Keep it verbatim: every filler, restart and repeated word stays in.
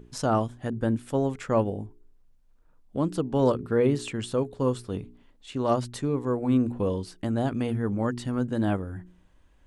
The South had been full of trouble. Once a bullet grazed her so closely she lost two of her wing quills, and that made her more timid than ever.